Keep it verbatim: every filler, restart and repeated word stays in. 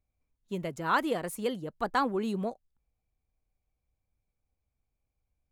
இந்த ஜாதி அரசியல் எப்பதான் ஒழியுமோ?